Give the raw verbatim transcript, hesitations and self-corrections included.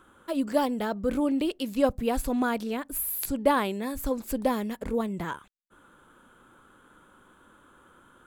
Uganda, Burundi, Ethiopia, Somalia, Sudan, South Sudan, Rwanda.